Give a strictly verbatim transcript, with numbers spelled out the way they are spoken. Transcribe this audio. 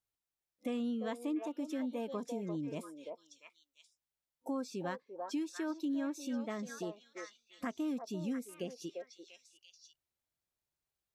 定員は先着順でごじゅうにんです。講師は中小企業診断士、竹内祐介氏。